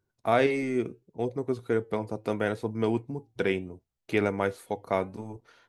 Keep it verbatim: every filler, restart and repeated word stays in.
Aí, outra coisa que eu queria perguntar também era sobre o meu último treino, que ele é mais focado.